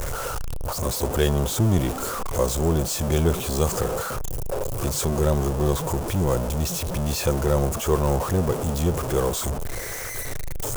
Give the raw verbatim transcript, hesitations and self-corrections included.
с наступлением сумерек позволить себе легкий завтрак. пятьсот грамм жигулевского пива, двести пятьдесят граммов черного хлеба и две папиросы.